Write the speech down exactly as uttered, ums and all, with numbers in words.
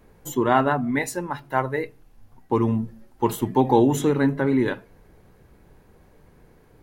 Clausurada meses más tarde por un por su poco uso y rentabilidad.